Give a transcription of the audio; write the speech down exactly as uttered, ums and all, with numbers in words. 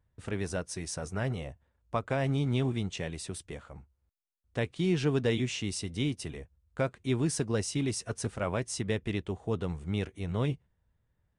цифровизации сознания, пока они не увенчались успехом. Такие же выдающиеся деятели, как и вы, согласились оцифровать себя перед уходом в мир иной,